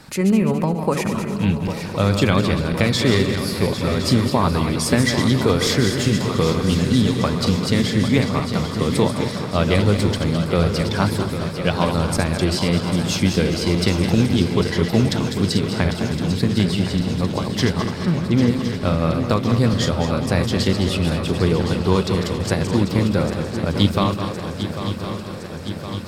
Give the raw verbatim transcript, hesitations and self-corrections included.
这内容包括什么？嗯，呃，据了解呢，该事业所呢计划呢与三十一个市郡和民意环境监视院啊相合作，呃，联合组成一个检查组，然后呢，在这些地区的一些建筑工地或者是工厂附近，还有就是农村地区进行一个管制哈。嗯。因为呃，到冬天的时候呢，在这些地区呢，就会有很多这种在露天的呃地方地方地方地方。